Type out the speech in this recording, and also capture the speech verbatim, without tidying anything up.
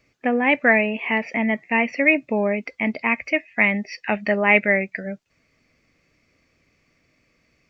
The library has an advisory board and active Friends of the Library group.